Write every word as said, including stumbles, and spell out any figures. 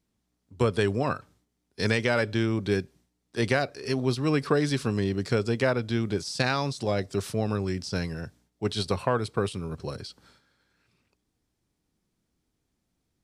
but they weren't. And they got a dude that they got, it was really crazy for me because they got a dude that sounds like their former lead singer, which is the hardest person to replace.